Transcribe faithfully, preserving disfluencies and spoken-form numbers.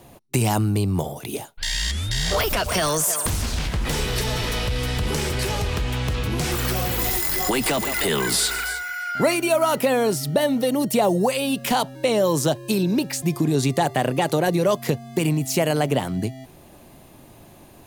te a memoria. Wake up pills. Wake up pills. Radio Rockers, benvenuti a Wake Up Pills, il mix di curiosità targato Radio Rock per iniziare alla grande